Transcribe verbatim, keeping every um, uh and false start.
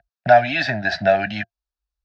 Now using this node, you